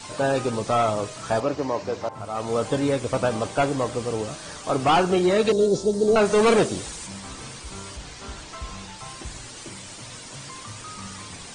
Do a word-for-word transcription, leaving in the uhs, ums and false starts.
पता है कि मुता खैबर के मौके पर हराम हुआ, फिर यह है कि फतह मक्का के मौके पर हुआ, और बाद में यह है कि नहीं उसने दुनिया से उमर ने किया।